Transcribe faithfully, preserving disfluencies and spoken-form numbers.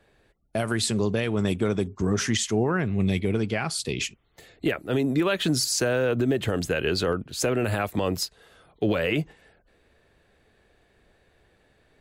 every single day when they go to the grocery store and when they go to the gas station. Yeah. I mean, the elections, uh, the midterms, that is, are seven and a half months away.